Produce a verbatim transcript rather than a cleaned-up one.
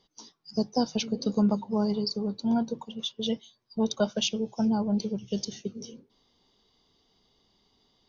abatafashwe tugomba kuboherereza ubutumwa dukoresheje abo twafashe kuko nta bundi buryo dufite